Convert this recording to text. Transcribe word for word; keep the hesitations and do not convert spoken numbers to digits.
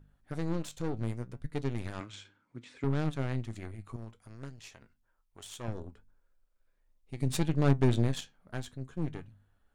having once told me that the Piccadilly house, which throughout our interview he called a mansion, was sold. He considered my business as concluded,